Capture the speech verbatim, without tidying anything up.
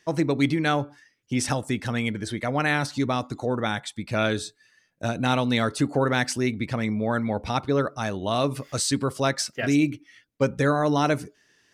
healthy, but we do know he's healthy coming into this week. I want to ask you about the quarterbacks because uh, not only are two quarterbacks league becoming more and more popular, I love a super flex yes. league, but there are a lot of